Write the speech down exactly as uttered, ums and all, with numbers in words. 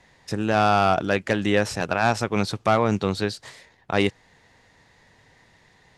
la, la alcaldía se atrasa con esos pagos, entonces ahí